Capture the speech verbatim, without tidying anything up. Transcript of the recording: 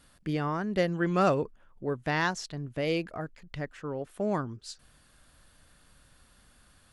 Beyond and remote were vast and vague architectural forms.